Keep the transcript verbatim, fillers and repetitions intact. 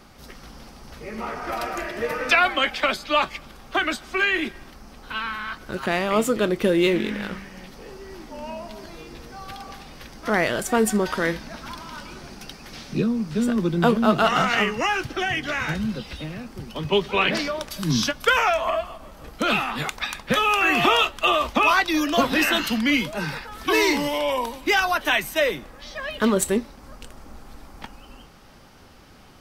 Damn my cursed luck! I must flee! Okay, I wasn't gonna kill you, you know. Alright, let's find some more crew. The old girl would enjoy. Oh, oh, oh, oh, oh. Well played, lad! And the cat. On both flanks. Why do you not listen to me? Please, hear what I say. I'm listening.